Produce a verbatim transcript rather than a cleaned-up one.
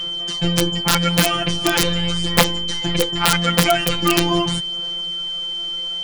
I can run the place. I can run the blues.